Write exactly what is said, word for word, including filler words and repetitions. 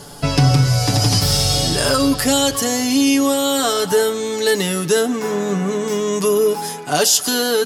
لو كاتەی وادەم لە نێودەم بوو عەشقت